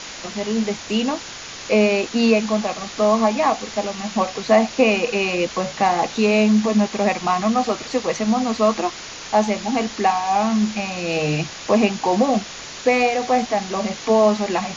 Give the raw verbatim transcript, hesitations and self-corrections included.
conocer el destino eh, y encontrarnos todos allá, porque a lo mejor tú sabes que eh, pues cada quien, pues nuestros hermanos, nosotros, si fuésemos nosotros, hacemos el plan eh, pues en común, pero pues están los esposos, las